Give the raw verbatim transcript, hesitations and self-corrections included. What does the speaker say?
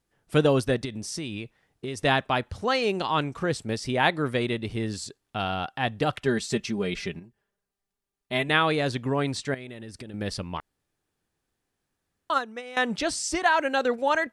for those that didn't see, is that by playing on Christmas, he aggravated his uh, adductor situation, and now he has a groin strain and is going to miss a mark. Come on, man, just sit out another one or